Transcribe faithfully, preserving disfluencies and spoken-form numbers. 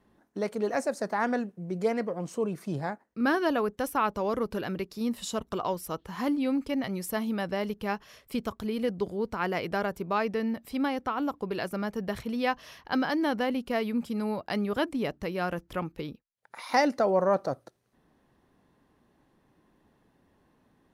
لكن للأسف ستعامل بجانب عنصري فيها. ماذا لو اتسع تورط الأمريكيين في الشرق الأوسط؟ هل يمكن أن يساهم ذلك في تقليل الضغوط على إدارة بايدن فيما يتعلق بالأزمات الداخلية، أم أن ذلك يمكن أن يغذي التيار الترامبي؟ حال تورطت